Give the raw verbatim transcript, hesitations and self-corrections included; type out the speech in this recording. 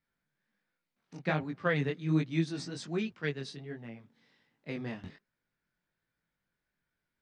God, we pray that you would use us this week. Pray this in your name. Amen.